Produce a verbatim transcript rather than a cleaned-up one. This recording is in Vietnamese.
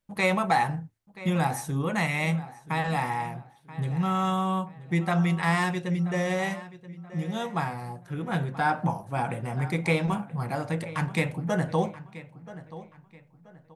kem á bạn, như là sữa nè, hay là những ờ, vitamin A, vitamin D, những ờ, mà thứ mà người ta bỏ vào để làm nên cái kem á. Ngoài ra tôi thấy cái ăn kem cũng rất là tốt.